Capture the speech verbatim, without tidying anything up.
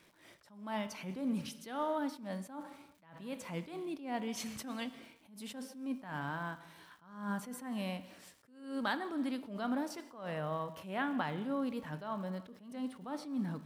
정말 잘된 일이죠? 하시면서 나비의 잘된 일이야를 신청을 해주셨습니다. 아, 세상에 그 많은 분들이 공감을 하실 거예요. 계약 만료일이 다가오면 또 굉장히 조바심이 나고